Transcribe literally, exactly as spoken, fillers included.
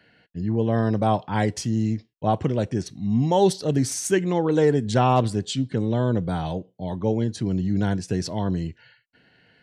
and you will learn about I T. Well, I'll put it like this. Most of the signal related jobs that you can learn about or go into in the United States Army